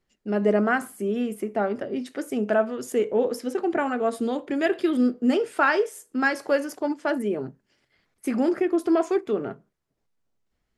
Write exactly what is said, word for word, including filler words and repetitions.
madeira maciça e tal. Então, e tipo assim, para você, ou se você comprar um negócio novo, primeiro que os, nem faz mais coisas como faziam. Segundo que custa uma fortuna.